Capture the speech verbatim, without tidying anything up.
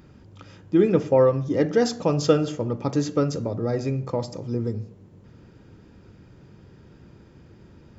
During the forum he addressed concerns from the participants about the rising cost of living